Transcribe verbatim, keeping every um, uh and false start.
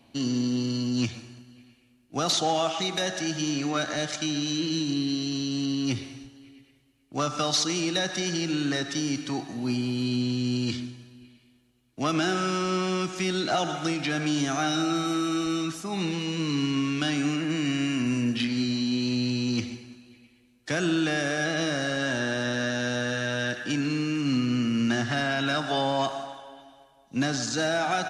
وصاحبته وأخيه وفصيلته التي تؤويه ومن في الأرض جميعا ثم ينجيه كلا إنها لظى نزاعة